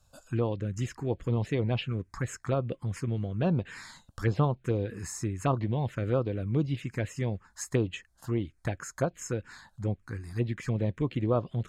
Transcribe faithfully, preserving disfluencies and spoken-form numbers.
lors d'un discours prononcé au National Press Club en ce moment même, présente ses arguments en faveur de la modification Stage trois Tax Cuts, donc les réductions d'impôts qui doivent entraîner